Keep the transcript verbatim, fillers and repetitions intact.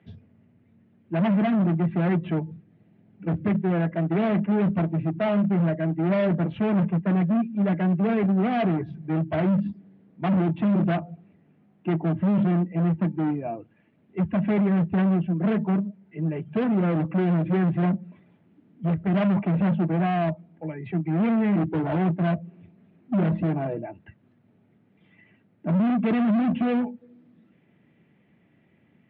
la más grande que se ha hecho respecto de la cantidad de clubes participantes, la cantidad de personas que están aquí y la cantidad de lugares del país, más de ochenta, que confluyen en esta actividad. Esta feria de este año es un récord en la historia de los clubes de ciencia y esperamos que sea superada por la edición que viene y por la otra y así en adelante. También queremos mucho